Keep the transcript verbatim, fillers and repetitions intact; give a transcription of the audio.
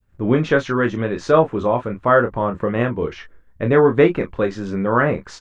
The Winchester Regiment itself was often fired upon from ambush, and there were vacant places in the ranks.